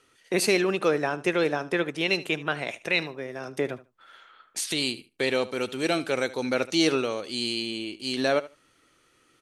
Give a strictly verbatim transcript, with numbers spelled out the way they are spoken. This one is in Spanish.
Ese es el único delantero delantero que tienen que es más extremo que delantero. Sí, pero, pero tuvieron que reconvertirlo y, y la verdad.